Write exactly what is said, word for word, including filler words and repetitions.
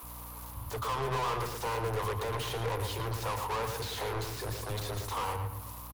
The communal understanding of redemption and human self-worth has changed since Newton's time.